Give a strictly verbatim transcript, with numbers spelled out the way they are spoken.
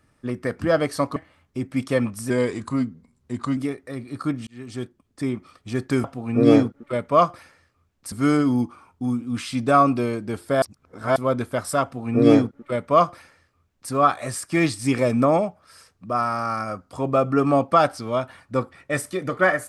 Elle n'était plus avec son copain. Et puis qu'elle me disait, écoute, écoute, écoute, je, je, je te veux pour une nuit ouais. ou peu importe. Tu veux ou, ou, ou je suis down de, de, faire, tu vois, de faire ça pour une ouais. nuit ou peu importe. Tu vois, est-ce que je dirais non? Bah, probablement pas, tu vois. Donc, est-ce que, donc là, est-ce,